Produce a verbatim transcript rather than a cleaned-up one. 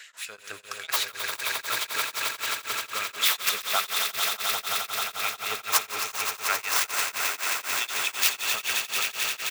Przed tym